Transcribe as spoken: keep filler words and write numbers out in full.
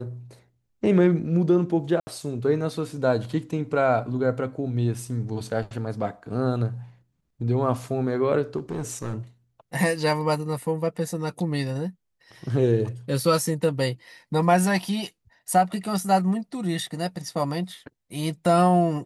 Ei, mas mudando um pouco de assunto, aí na sua cidade, o que que tem para lugar para comer assim, você acha mais bacana? Me deu uma fome agora, eu tô pensando. Já vai batendo a fome, vai pensando na comida, né? É, Eu sou assim também. Não, mas aqui, sabe que aqui é uma cidade muito turística, né? Principalmente. Então,